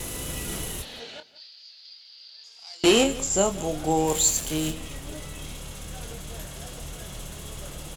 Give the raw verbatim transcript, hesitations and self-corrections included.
олег забугорский